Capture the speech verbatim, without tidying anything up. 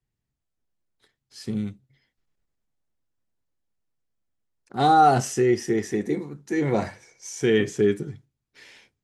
Sim. Ah, sei, sei, sei. Tem, tem vários. Sei, sei.